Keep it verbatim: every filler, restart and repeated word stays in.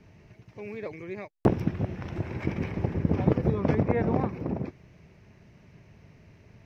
Không huy động được đi học. Đường bên kia đúng không?